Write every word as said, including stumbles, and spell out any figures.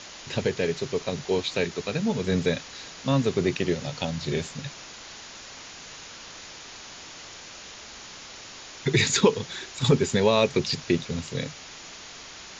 食べたりちょっと観光したりとかでも全然満足できるような感じですね。いやそう、そうですね。わーっと散っていきますね。